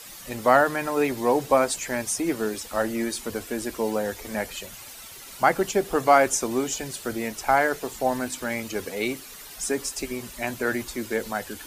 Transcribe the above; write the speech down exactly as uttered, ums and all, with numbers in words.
Environmentally robust transceivers are used for the physical layer connection. Microchip provides solutions for the entire performance range of eight, sixteen, and thirty-two bit microcontrollers.